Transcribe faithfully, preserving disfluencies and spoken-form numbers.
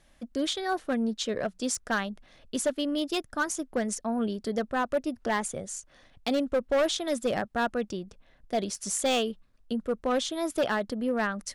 Institutional furniture of this kind is of immediate consequence only to the propertied classes, and in proportion as they are propertied, that is to say, in proportion as they are to be ranked